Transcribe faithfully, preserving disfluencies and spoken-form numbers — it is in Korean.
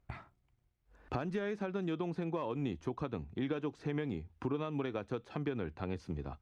반지하에 살던 여동생과 언니, 조카 등 일가족 세 명이 불어난 물에 갇혀 참변을 당했습니다.